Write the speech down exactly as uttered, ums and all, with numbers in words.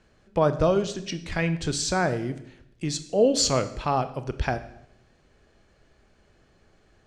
by those that you came to save is also part of the pattern.